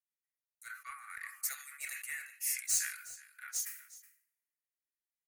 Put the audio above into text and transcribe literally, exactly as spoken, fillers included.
Goodbye until we meet again, she says.